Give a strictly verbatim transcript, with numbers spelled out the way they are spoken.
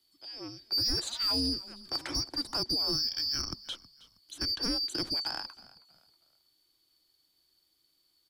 This town, I've talked with my boy, and sometimes if we're